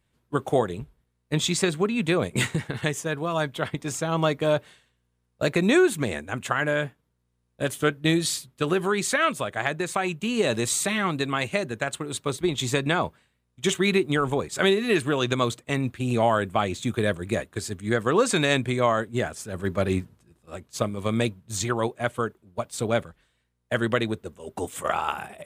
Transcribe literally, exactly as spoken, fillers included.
recording, and she says, "What are you doing?" I said, "Well, I'm trying to sound like a like a newsman. I'm trying to. That's what news delivery sounds like. I had this idea, this sound in my head that that's what it was supposed to be." And she said, "No, you just read it in your voice." I mean, it is really the most N P R advice you could ever get, because if you ever listen to N P R, yes, everybody, like some of them make zero effort whatsoever. Everybody with the vocal fry